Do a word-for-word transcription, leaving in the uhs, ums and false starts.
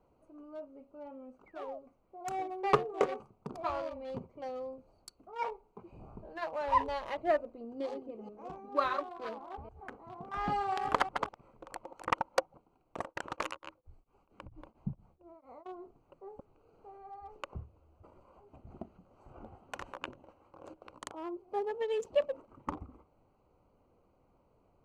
Some lovely glamorous clothes. Especially Polly-made clothes. I'm not wearing that. I'd rather be naked and wobbly. I'm fed up with these stupid